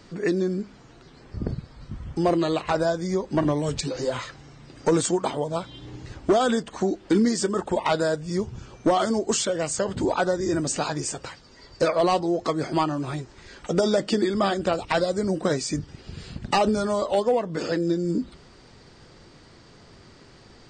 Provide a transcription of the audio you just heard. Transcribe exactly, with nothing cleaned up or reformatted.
in marna la cadaadiyo marna loo jilciyaa oo la soo dhaxwada waalidku ilmihiisa markuu cadaadiyo waa inuu u sheegaa sababta uu cadaadiyo in maslaxadiisa tahay ee colaad uu qabiyo xumaan aan ahayn hada laakiin ilmaha inta cadaadin uu ku haysid aadna oga warbixinin